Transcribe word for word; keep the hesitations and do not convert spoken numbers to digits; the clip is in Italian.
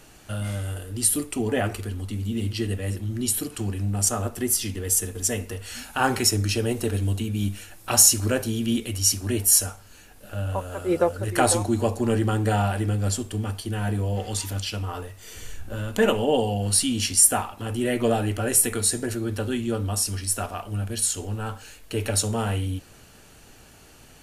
uh, l'istruttore, anche per motivi di legge, deve, un istruttore in una sala attrezzi ci deve essere presente, anche semplicemente per motivi assicurativi e di sicurezza. Uh, ho capito, ho capito. Nel caso in cui qualcuno rimanga, rimanga sotto un macchinario o, o si faccia male. Uh, però sì, ci sta, ma di regola le palestre che ho sempre frequentato io al massimo ci stava una persona che casomai